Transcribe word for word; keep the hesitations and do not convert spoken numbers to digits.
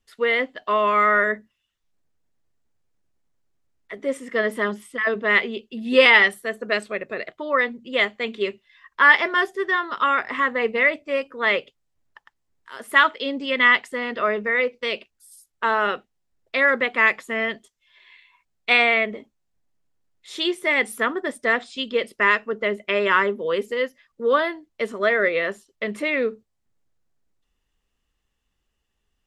with are, this is going to sound so bad. Yes, that's the best way to put it. Foreign. Yeah, thank you. Uh, and most of them are have a very thick, like, uh, South Indian accent or a very thick uh, Arabic accent. And she said some of the stuff she gets back with those A I voices, one, is hilarious. And two,